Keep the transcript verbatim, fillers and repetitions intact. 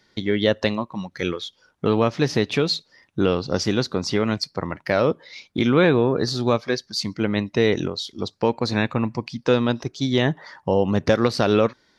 y yo ya tengo como que los, los waffles hechos, los, así los consigo en el supermercado, y luego esos waffles pues simplemente los, los puedo cocinar con un poquito de mantequilla o meterlos al horno